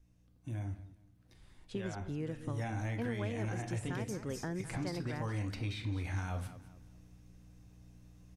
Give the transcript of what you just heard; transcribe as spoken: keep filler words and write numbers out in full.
Yeah. She yeah. was beautiful. Yeah, I agree. In a way that was I, decidedly unstenographic. It comes to the orientation we have